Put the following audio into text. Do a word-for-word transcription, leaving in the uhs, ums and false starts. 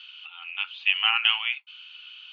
نفسي معنوي.